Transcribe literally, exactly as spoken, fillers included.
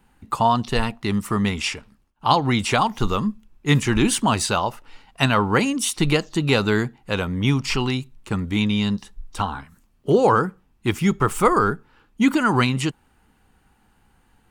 contact information. I'll reach out to them, introduce myself, and arrange to get together at a mutually convenient time. Or, if you prefer, you can arrange it